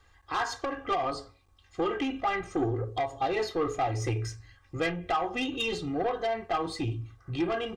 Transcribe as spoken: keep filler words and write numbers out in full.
As per clause forty point four of I S four fifty-six, when tau v is more than tau c given in